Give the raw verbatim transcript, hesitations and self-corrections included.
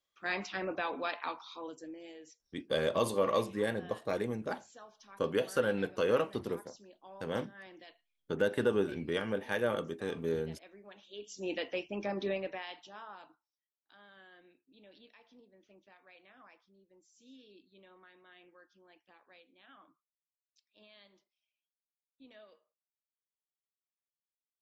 prime time about what alcoholism is. بيبقى اصغر قصدي يعني الضغط عليه من تحت، فبيحصل ان الطياره بتترفع. تمام، فده كده بيعمل حاجه بت... ب... everyone hates me that they think I'm doing a bad job. Um, you know, I can even think that right now. I can even see, you know, my mind working like that right now. And, you know,